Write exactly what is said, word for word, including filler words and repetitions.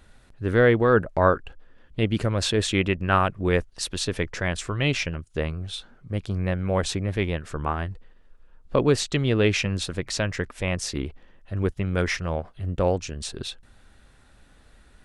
The very word art may become associated not with specific transformation of things, making them more significant for mind, but with stimulations of eccentric fancy and with emotional indulgences.